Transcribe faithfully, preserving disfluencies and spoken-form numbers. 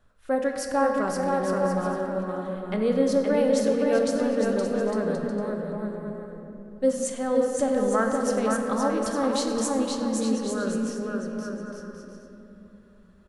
Frederick's godfather, and it is arranged that we go to live in Norman. Missus Hale looked up in Martha's face all the time she was speaking these words.